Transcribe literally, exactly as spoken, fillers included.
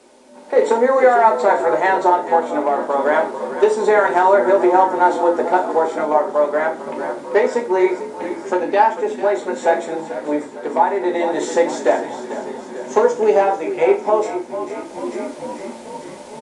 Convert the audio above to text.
Hey, so here we are outside for the hands-on portion of our program. This is Aaron Heller. He'll be helping us with the cut portion of our program. Basically, for the dash displacement section, we've divided it into six steps. First, we have the A-post